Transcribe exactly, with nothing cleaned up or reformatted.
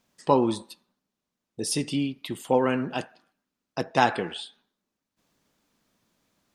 exposed the city to foreign at- attackers.